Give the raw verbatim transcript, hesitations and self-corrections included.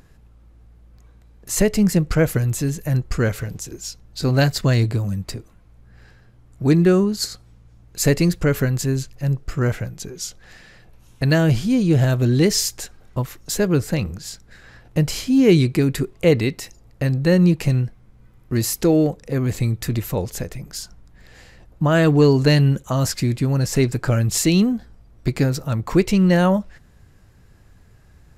Settings and preferences and preferences. So that's where you go into Windows, settings, preferences and preferences. And now here you have a list of several things. And here you go to edit, and then you can restore everything to default settings. Maya will then ask you, do you want to save the current scene? Because I'm quitting now.